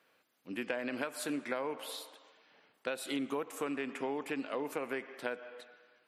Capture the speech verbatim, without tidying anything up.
und in deinem Herzen glaubst, dass ihn Gott von den Toten auferweckt hat,